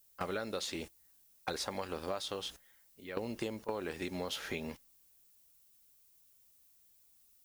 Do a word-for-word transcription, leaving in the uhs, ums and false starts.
Hablando así, alzamos los vasos y a un tiempo les dimos fin.